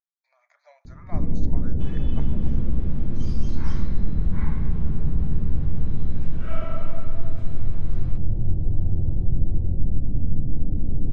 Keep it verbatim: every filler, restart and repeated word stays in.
جبنه موتزاريلا على نص معلقه ايه لحمه مفرومه.